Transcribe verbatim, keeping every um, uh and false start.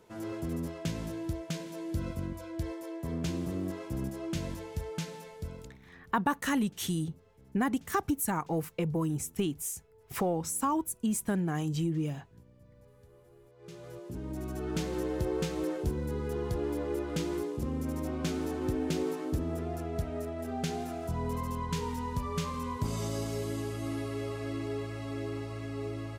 Abakaliki na the capital of Ebonyi State for southeastern Nigeria.